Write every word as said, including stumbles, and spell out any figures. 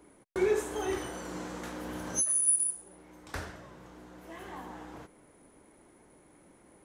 It's like...